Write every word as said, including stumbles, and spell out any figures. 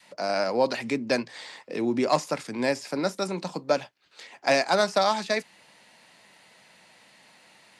آآ واضح جدًا وبيأثّر في الناس، فالناس لازم تاخد بالها. آآ أنا الصراحة شايف